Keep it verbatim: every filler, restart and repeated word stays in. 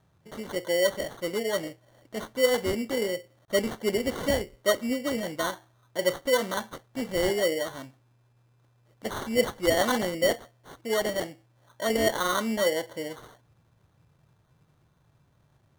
synes jeg gav til arkeologerne, der stod og ventede, da de skulle ikke se, hvor ivrig han var, og hvor stor magt de havde over ham. Hvad siger stjernerne i nat, spurgte han, og lagde armen over Pers.